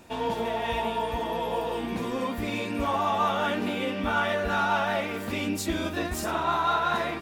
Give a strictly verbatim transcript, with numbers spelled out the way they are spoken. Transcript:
Oh, moving on in my life into the time.